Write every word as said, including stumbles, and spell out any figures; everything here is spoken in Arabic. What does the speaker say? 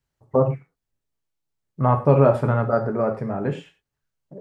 هضطر أنا هضطر أقفل أنا بقى دلوقتي معلش.